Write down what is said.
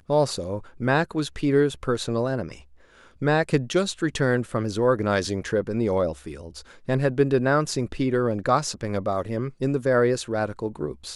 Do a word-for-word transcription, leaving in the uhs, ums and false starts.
Also, Mac was Peter's personal enemy. Mac had just returned from his organizing trip in the oil fields and had been denouncing Peter and gossiping about him in the various radical groups.